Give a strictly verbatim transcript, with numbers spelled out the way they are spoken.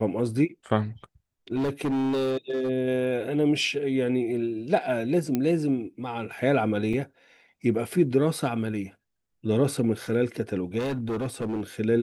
فاهم قصدي؟ فاهمك. لكن آه، انا مش يعني ال- لا، لازم لازم مع الحياة العملية يبقى في دراسة عملية، دراسة من خلال كتالوجات، دراسة من خلال